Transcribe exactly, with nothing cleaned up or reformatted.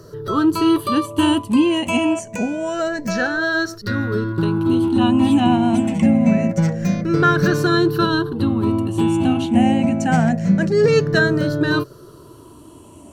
Und sie flüstert mir ins Ohr, just do it, denk nicht lange nach, do it. Mach es einfach, do it, es ist doch schnell getan und liegt dann nicht mehr